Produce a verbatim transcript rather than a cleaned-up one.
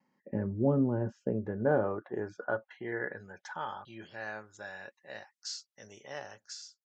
And one last thing to note is up here in the top, you have that X, and the X